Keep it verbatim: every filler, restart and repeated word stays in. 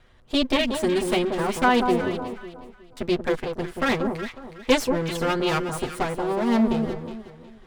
He digs in the same house I do. To be perfectly frank, his rooms are on the opposite side of the landing.